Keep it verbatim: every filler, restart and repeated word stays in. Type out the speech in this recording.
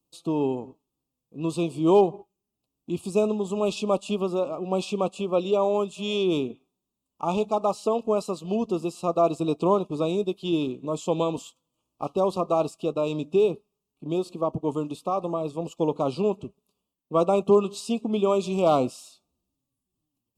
nos enviou e fizemos uma estimativa, uma estimativa ali onde a arrecadação com essas multas desses radares eletrônicos, ainda que nós somamos até os radares que é da M T, mesmo que vá para o governo do estado, mas vamos colocar junto, vai dar em torno de cinco milhões de reais.